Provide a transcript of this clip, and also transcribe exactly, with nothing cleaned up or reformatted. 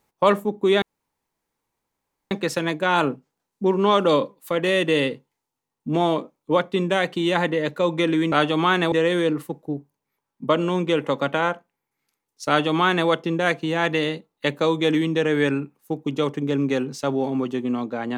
hol fukkuyanke Sénégal ɓurnoɗo fadeede mo wattindaki yahde e kawgel windi Sadio Mane derewel fukku bannungel to Qatar. Sadio Mane wattindaki yahde e kawgel winderewel fukku jawtungel ngel sabu omo jogino gañal.